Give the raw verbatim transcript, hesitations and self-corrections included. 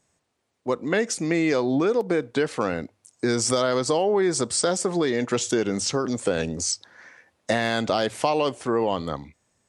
what makes me a little bit different is that I was always obsessively interested in certain things, and I followed through on them.